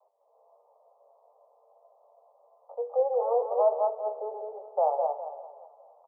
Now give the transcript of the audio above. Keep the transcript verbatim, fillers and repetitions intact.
четыре ноль два двадцать четыре часа.